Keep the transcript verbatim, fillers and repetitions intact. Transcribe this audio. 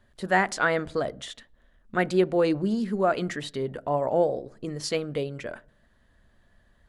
To that I am pledged. My dear boy, we who are interested are all in the same danger.